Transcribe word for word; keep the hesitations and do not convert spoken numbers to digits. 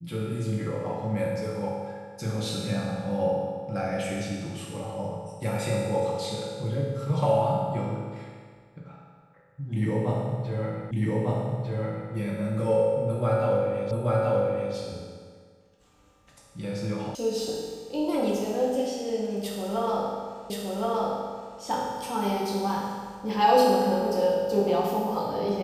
就一直旅游到后面最后最后十天，然后来学习读书，然后压线过考试，我觉得很好啊，有对吧？旅游嘛，就是旅游嘛，就是也能够能玩到，我觉得也能玩到，我觉得也是也是有好。就是，诶，那你觉得就是你除了除了想创业之外，你还有什么可能会觉得就比较疯狂的一些